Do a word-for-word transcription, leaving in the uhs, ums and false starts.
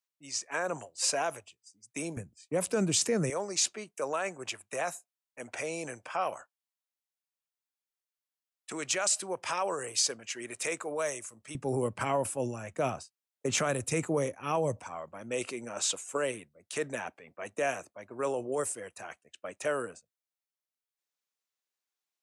these animals, savages, these demons, you have to understand they only speak the language of death and pain and power. To adjust to a power asymmetry, to take away from people who are powerful like us, they try to take away our power by making us afraid, by kidnapping, by death, by guerrilla warfare tactics, by terrorism.